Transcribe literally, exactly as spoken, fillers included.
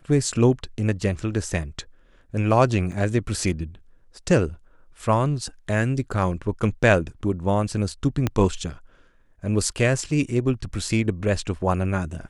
pathway sloped in a gentle descent, enlarging as they proceeded. Still, Franz and the Count were compelled to advance in a stooping posture, and were scarcely able to proceed abreast of one another.